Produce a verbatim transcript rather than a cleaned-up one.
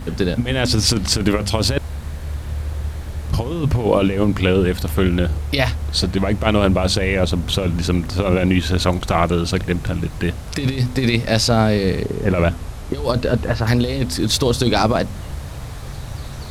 det der. Men altså, så, så det var trods alt prøvede på at lave en plade efterfølgende. Ja. Så det var ikke bare noget, han bare sagde, og så, så ligesom, så da en ny sæson startede, så glemte han lidt det. Det er det, det er det. Altså, øh, eller hvad? Jo, og, og altså, han lagde et, et stort stykke arbejde